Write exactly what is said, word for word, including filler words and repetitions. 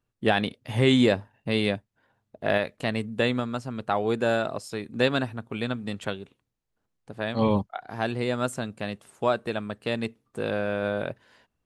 يعني هي هي آه كانت دايما مثلا متعودة، اصل دايما احنا كلنا بننشغل، انت فاهم. اه. هل هي مثلا كانت في وقت لما كانت آه